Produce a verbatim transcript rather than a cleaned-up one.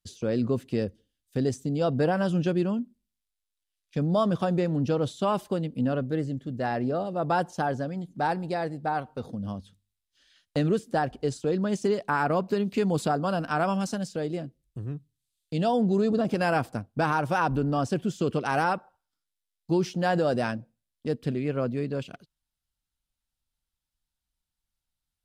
اسرائیل گفت که فلسطینیا برن از اونجا بیرون که ما میخوایم بیایم اونجا رو صاف کنیم، اینا رو بریزیم تو دریا و بعد سرزمین برمیگردید برق به خونه هاتون. امروز در اسرائیل ما یه سری اعراب داریم که مسلمانن، عرب هم هستن، اسرائیلی هن. اینا اون گروهی بودن که نرفتن، به حرف عبدالناصر تو صوت العرب گوش ندادن. یه تلویزیون رادیویی داشت